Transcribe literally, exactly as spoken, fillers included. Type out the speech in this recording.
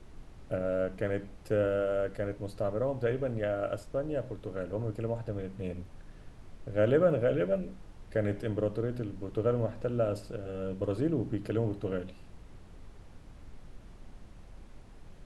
آه كانت آه كانت مستعمرهم تقريبا يا اسبانيا يا برتغال، هم بيتكلموا واحده من الاثنين. غالبا غالبا كانت امبراطوريه البرتغال محتله أس- آه، البرازيل وبيتكلموا برتغالي.